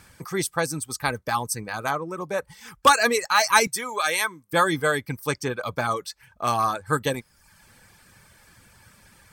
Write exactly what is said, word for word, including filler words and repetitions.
increased presence was kind of balancing that out a little bit. But I mean, I, I do, I am very, very conflicted about uh, her getting